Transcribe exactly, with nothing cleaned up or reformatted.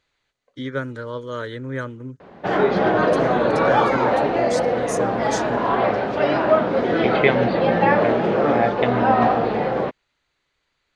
İyi ben de valla yeni uyandım. Artık erken oturdum işte bilgisayarın başına. Hiç yalnız erken uyandım.